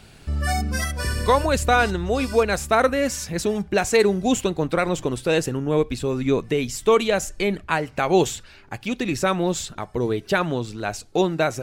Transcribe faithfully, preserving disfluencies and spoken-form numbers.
¿Cómo están? Muy buenas tardes. Es un placer, un gusto encontrarnos con ustedes en un nuevo episodio de Historias en Altavoz. Aquí utilizamos, aprovechamos las ondas